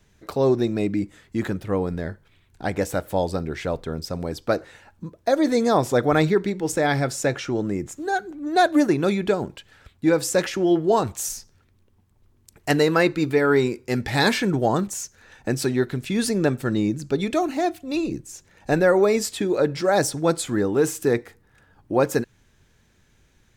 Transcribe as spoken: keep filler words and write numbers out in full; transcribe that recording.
Clothing maybe you can throw in there. I guess that falls under shelter in some ways. But everything else, like when I hear people say I have sexual needs, not not really. No, you don't. You have sexual wants. And they might be very impassioned wants. And so you're confusing them for needs, but you don't have needs. And there are ways to address what's realistic, what's an